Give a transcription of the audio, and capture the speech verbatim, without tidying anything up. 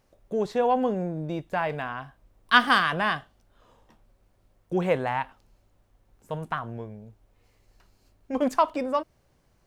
กูเชื่อว่ามึงดีใจนะอาหารน่ะกูเห็นแล้วส้มตำมึงมึงชอบกินส้ม